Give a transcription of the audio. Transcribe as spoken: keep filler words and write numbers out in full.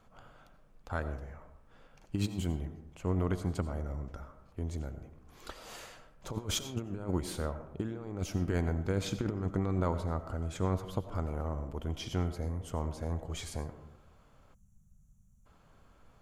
다행이네요. 이신주님, 좋은 노래 진짜 많이 나온다. 윤진아님, 저도 시험 준비하고 있어요. 일 년이나 준비했는데 십일 후면 끝난다고 생각하니 시원섭섭하네요. 모든 취준생, 수험생, 고시생